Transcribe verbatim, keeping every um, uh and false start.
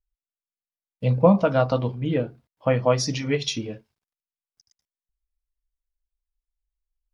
Enquanto a gata dormia, Rói-Rói se divertia.